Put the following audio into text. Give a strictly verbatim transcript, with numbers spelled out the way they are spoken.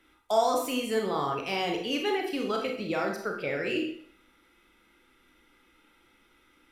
all season long. And even if you look at the yards per carry,